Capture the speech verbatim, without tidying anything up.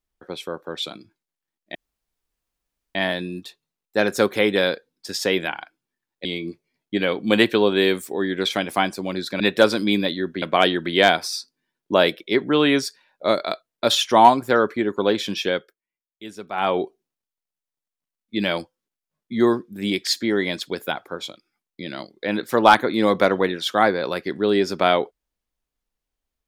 purpose for a person, and that it's okay to to say that. Being, you know, manipulative, or you're just trying to find someone who's going to, it doesn't mean that you're being by your B S. Like, it really is a, a strong therapeutic relationship is about, you know, your, the experience with that person, you know, and for lack of, you know, a better way to describe it, like, it really is about